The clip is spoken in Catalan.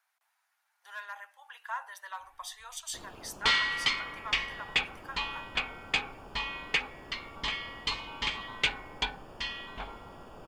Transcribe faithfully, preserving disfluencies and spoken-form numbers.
Durant la República, des de l'agrupació socialista, participa activament en la política local.